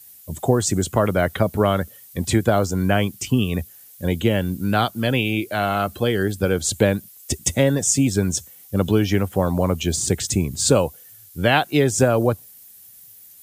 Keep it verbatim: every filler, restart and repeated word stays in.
Of course, he was part of that Cup run in two thousand nineteen. And again, not many uh, players that have spent t- ten seasons in a Blues uniform, one of just sixteen. So that is uh, what